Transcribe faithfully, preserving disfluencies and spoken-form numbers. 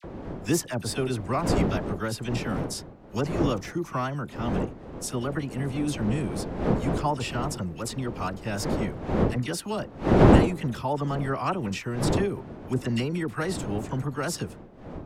This episode is brought to you by Progressive Insurance. Whether you love true crime or comedy, celebrity interviews or news, you call the shots on what's in your podcast queue. And guess what? Now you can call them on your auto insurance too, with the Name Your Price tool from Progressive.